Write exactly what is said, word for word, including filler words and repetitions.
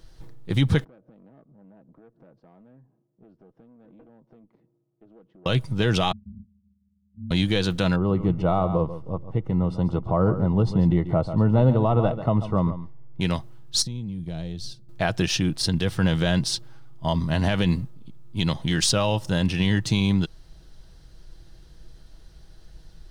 If you pick that thing up and that grip that's on there is the thing that you don't think is what you like, there's options. You guys have done a really good job of, of picking those things apart and listening to your customers. And I think a lot of that comes from, you know, seeing you guys at the shoots and different events, um, and having, you know, yourself, the engineer team, the